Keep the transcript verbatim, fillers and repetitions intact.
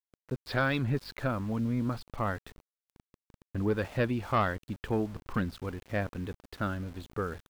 The time has come when we must part." And with a heavy heart he told the prince what had happened at the time of his birth.